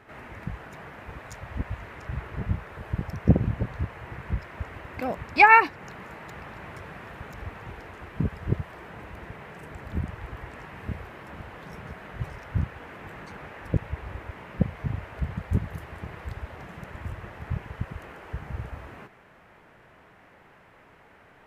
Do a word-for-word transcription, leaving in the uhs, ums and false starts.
Go. Ja!